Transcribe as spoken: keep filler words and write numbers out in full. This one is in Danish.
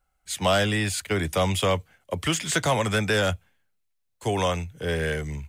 smiley, skriv det thumbs up, og pludselig så kommer der den der kolon, øh,